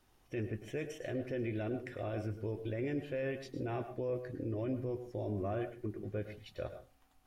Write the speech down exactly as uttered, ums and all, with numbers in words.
Den Bezirksämtern die Landkreise Burglengenfeld, Nabburg, Neunburg vorm Wald und Oberviechter.